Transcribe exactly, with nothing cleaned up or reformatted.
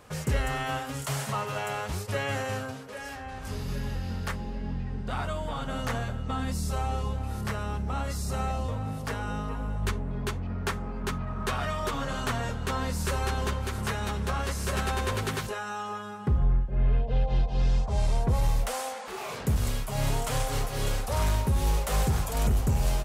Dance, my last dance. I don't wanna let myself down, myself down. I don't wanna let myself down, myself down.